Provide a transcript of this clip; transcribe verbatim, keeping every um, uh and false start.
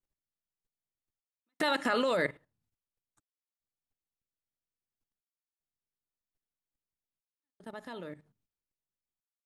Tava calor? Tava calor.